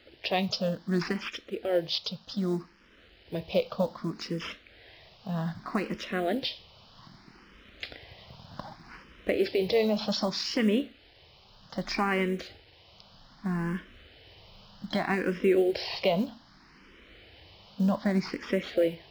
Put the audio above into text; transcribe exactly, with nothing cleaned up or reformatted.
trying to resist the urge to peel my pet cockroaches. Uh, quite a challenge. But he's been doing this little shimmy to try and uh, get out of the old skin. Not very successfully.